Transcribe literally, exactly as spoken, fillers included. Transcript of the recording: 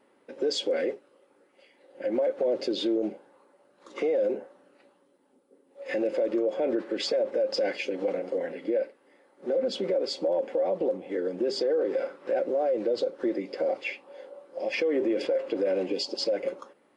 it this way. I might want to zoom in, and if I do one hundred percent, that's actually what I'm going to get. Notice we got a small problem here in this area. That line doesn't really touch. I'll show you the effect of that in just a second.